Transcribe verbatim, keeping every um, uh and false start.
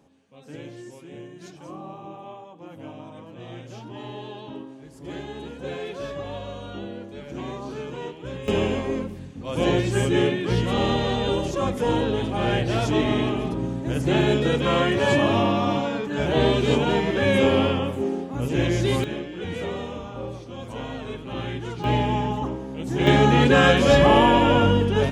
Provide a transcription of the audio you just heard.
Was ist wohl ich aber gar nicht schlau, es gilt dich halt, der Richter was ist wohl ich schlau, schon voll meiner Schild, es gilt deine Hand, der Richter was ist wohl ich schlau, schon voll meiner Schild, es gilt deine Hand,